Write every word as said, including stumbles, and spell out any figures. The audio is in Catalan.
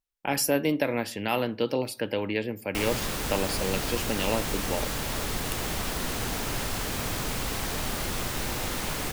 Ha estat internacional en totes les categories inferiors de la selecció espanyola de futbol.